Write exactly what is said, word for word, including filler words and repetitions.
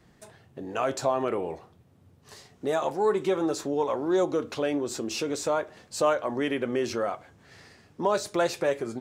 in no time at all. Now I've already given this wall a real good clean with some sugar soap, so I'm ready to measure up. My splashback is